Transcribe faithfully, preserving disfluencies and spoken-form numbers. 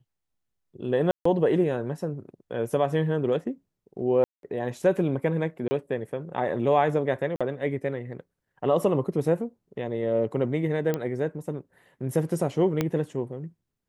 لان برضه بقى لي يعني مثلا آه، سبع سنين هنا دلوقتي، ويعني اشتقت المكان هناك دلوقتي تاني، فاهم؟ عاي- اللي هو عايز ارجع تاني وبعدين اجي تاني هنا. انا اصلا لما كنت بسافر يعني آه، كنا بنيجي هنا دايما اجازات، مثلا بنسافر تسع شهور بنيجي ثلاث شهور، فاهمني؟